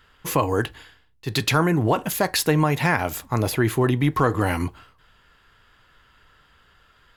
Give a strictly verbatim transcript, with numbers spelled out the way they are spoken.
forward to determine what effects they might have on the three forty B program.